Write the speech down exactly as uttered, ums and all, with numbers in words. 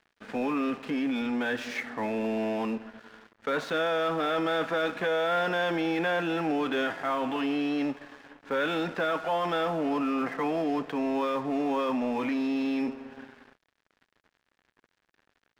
الفلك المشحون فساهم فكان من المدحضين فالتقمه الحوت وهو مليم